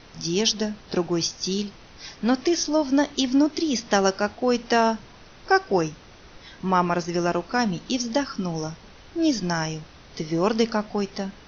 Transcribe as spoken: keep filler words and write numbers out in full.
одежда, другой стиль. Но ты словно и внутри стала какой-то... Какой? Мама развела руками и вздохнула. Не знаю, твердый какой-то.